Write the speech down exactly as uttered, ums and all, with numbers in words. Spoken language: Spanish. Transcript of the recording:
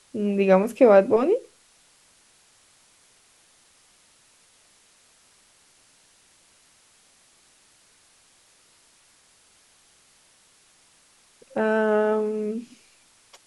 Mm, Digamos que Bad Bunny. Am,